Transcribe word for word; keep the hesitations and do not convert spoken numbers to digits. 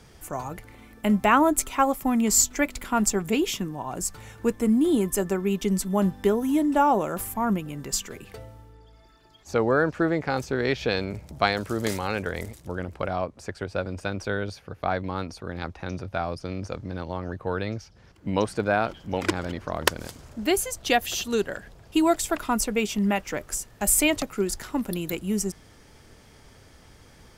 frog, and balance California's strict conservation laws with the needs of the region's one billion dollar farming industry. So we're improving conservation by improving monitoring. We're going to put out six or seven sensors for five months. We're going to have tens of thousands of minute-long recordings. Most of that won't have any frogs in it. This is Jeff Schluter. He works for Conservation Metrics, a Santa Cruz company that uses